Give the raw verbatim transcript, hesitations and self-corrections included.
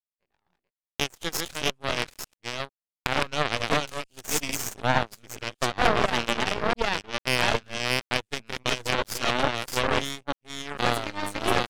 It's just kind of like, you know, I don't know. I don't know what you see slabs because I thought I was going to yeah. And I think they might as well sell it slowly here. Uh,